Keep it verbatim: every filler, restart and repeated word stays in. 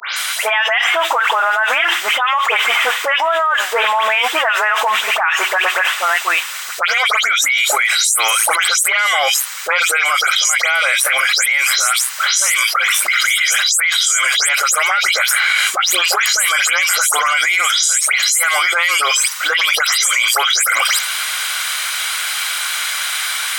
E adesso col coronavirus diciamo che si susseguono dei momenti davvero complicati per le persone qui. Parliamo proprio di questo. Come sappiamo, perdere una persona cara è un'esperienza sempre difficile, spesso è un'esperienza traumatica, ma in questa emergenza coronavirus che stiamo vivendo, le limitazioni imposte per motivi